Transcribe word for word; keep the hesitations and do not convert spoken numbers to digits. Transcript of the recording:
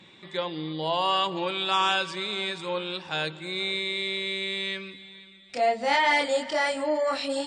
الله العزيز الحكيم. كذلك يوحي